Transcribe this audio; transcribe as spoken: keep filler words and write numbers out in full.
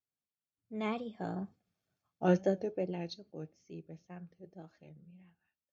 نری ها. آزاده به لج قدسی به سمت داخل می رود.